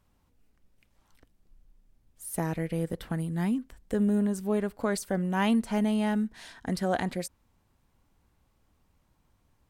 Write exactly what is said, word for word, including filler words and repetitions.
Saturday the twenty-ninth, the moon is void of course from nine ten a.m. until it enters